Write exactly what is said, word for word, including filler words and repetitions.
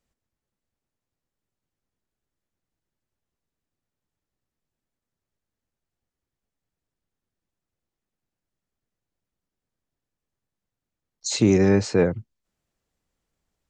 Sí, debe ser.